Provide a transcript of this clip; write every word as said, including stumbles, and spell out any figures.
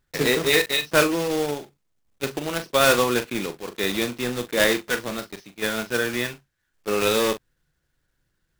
Es, es, es algo, es como una espada de doble filo, porque yo entiendo que hay personas que sí quieren hacer el bien, pero luego